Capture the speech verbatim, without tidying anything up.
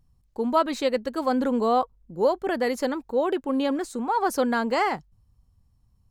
கும்பாபிஷேகத்துக்கு வந்துருங்கோ, கோபுர தரிசனம் கோடி புண்ணியம்னு சும்மாவா சொன்னாங்க?